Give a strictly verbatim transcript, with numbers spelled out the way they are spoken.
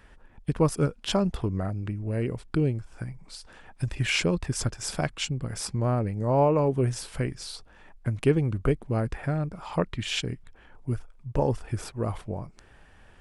It was a gentlemanly way of doing things, and he showed his satisfaction by smiling all over his face and giving the big white hand a hearty shake with both his rough ones.